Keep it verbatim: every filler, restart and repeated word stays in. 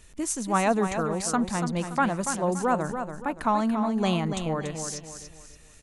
This is why other turtles sometimes make fun of a slow brother by calling him a land tortoise.